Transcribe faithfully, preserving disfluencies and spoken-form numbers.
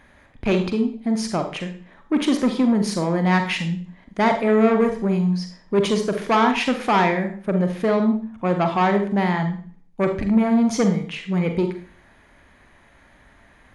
Painting and sculpture, which is the human soul in action, that arrow with wings, which is the flash of fire from the film or the heart of man, or Pygmalion's image when it be